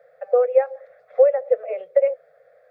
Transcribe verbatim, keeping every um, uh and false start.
fue la, el tres